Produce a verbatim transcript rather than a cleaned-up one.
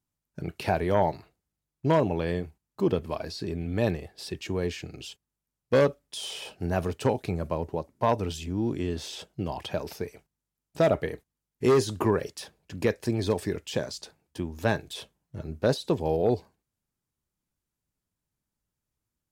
and carry on. Normally, good advice in many situations. But never talking about what bothers you is not healthy. Therapy is great to get things off your chest, to vent, and best of all,